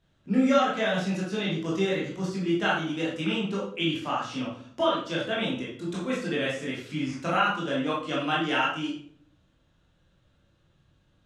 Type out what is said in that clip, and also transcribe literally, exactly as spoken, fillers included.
New York è una sensazione di potere, di possibilità, di divertimento e di fascino. Poi, certamente, tutto questo deve essere filtrato dagli occhi ammaliati